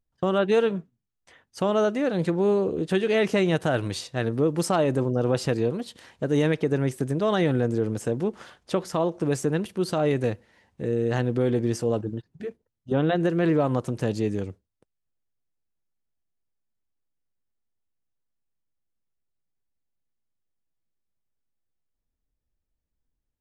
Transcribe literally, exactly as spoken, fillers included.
Sonra diyorum Sonra da diyorum ki bu çocuk erken yatarmış. Yani bu, bu sayede bunları başarıyormuş. Ya da yemek yedirmek istediğimde ona yönlendiriyorum mesela. Bu çok sağlıklı beslenirmiş bu sayede. e, hani böyle birisi olabilmiş gibi. Yönlendirmeli bir anlatım tercih ediyorum.